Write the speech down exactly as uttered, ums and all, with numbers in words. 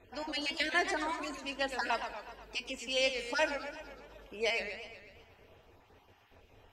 तो मैं ये कहना चाहूंगी स्पीकर साहब कि किसी एक फर्द या